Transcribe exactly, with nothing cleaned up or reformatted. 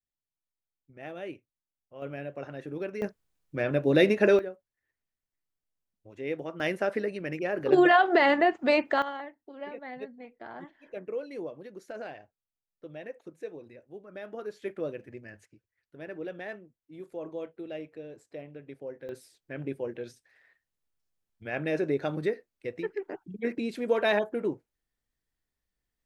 मैं भाई और मैंने पढ़ाना शुरू कर दिया। मैम ने बोला ही नहीं खड़े हो जाओ। मुझे ये बहुत नाइंसाफ़ी लगी। मैंने कहा यार गलत पूरा मेहनत बेकार, पूरा ठीक है, मेहनत मुझे बेकार। मुझसे कंट्रोल नहीं हुआ, मुझे गुस्सा सा आया। तो मैंने खुद से बोल दिया, वो मैम बहुत स्ट्रिक्ट हुआ करती थी मैथ्स की। तो मैंने बोला ma'am you forgot to like stand the defaulters, ma'am defaulters. Ma'am ने ऐसे देखा मुझे, कहती you will teach me what I have to do.